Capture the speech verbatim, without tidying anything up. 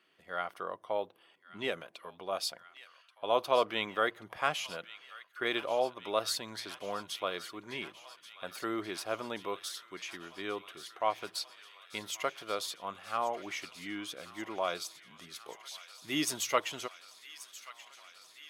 hereafter are called ni'mat, or blessing. Allah Ta'ala, being very compassionate, created all the blessings his born slaves would need, and through his heavenly books, which he revealed to his prophets, he instructed us on how we should use and utilize these books. These instructions are